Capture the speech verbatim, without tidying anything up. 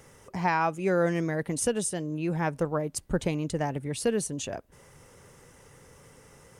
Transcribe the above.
have, you're an American citizen, you have the rights pertaining to that of your citizenship.